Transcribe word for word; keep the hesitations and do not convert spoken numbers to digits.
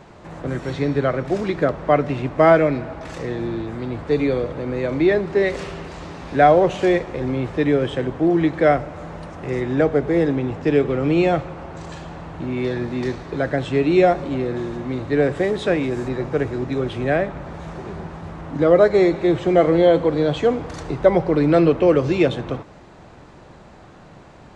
Con el presidente de la República participaron el Ministerio de Medio Ambiente, la O C E, el Ministerio de Salud Pública, el O P P, el Ministerio de Economía, y el, la Cancillería y el Ministerio de Defensa y el director ejecutivo del SINAE. La verdad que, que es una reunión de coordinación, estamos coordinando todos los días estos